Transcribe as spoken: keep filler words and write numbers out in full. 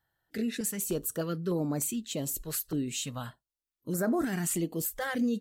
крыши соседского дома, сейчас пустующего. У забора росли кустарники,